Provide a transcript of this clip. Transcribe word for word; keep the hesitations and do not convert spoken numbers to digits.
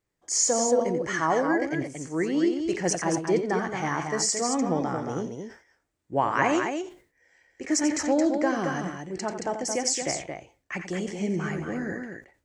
so empowered and free because I did not have this stronghold on me. Why? Because I told God, we talked about this yesterday, I gave him my word.